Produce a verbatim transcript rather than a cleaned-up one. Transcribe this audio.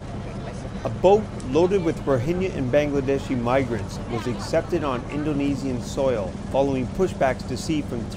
A boat loaded with Rohingya and Bangladeshi migrants was accepted on Indonesian soil following pushbacks to sea from